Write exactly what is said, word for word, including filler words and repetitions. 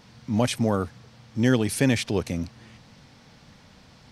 much more nearly finished looking.